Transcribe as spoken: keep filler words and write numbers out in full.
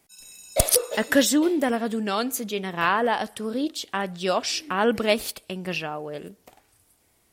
A caschun dalla radunonza generala a Turitg ha Giosch Albrecht engaschau el.